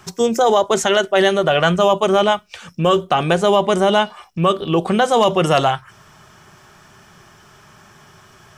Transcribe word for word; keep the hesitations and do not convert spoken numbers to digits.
वस्तूंचा वापर सगळ्यात पहिल्यांदा दगडांचा वापर झाला, मग तांब्याचा वापर झाला, मग लोखंडाचा वापर झाला.